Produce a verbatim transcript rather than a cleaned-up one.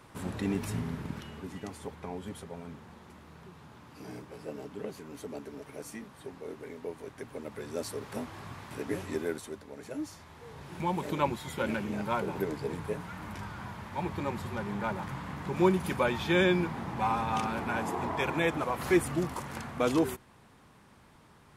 voter le président sortant aux yeux, c'est pas moi. Parce qu'on a droit, si nous sommes en démocratie, si on peut voter pour le président sortant, très bien, je leur souhaite bonne chance. Moi, je suis en train de Lingala. Moi, je suis en train de Lingala. Tout le monde qui est jeune, sur Internet, sur Facebook,